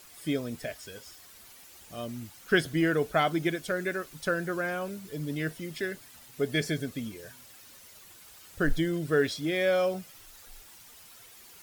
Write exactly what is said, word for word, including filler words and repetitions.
feeling Texas. Um, Chris Beard will probably get it turned, it turned around in the near future, but this isn't the year. Purdue versus Yale.